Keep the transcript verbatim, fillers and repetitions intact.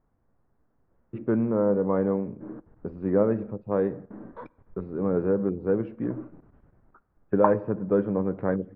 Ich bin äh, der Meinung, es ist egal welche Partei, das ist immer dasselbe, dasselbe Spiel. Vielleicht hätte Deutschland noch eine kleine